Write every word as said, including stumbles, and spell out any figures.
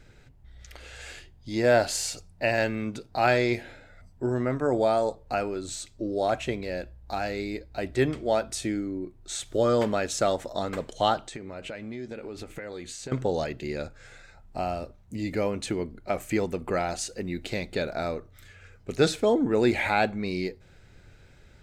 Yes, and I remember while I was watching it, I I didn't want to spoil myself on the plot too much. I knew that it was a fairly simple idea. Uh, you go into a, a field of grass and you can't get out. But this film really had me